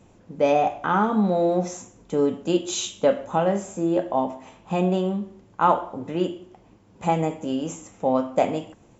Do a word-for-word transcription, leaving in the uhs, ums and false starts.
there are moves to ditch the policy of handing out grid penalties for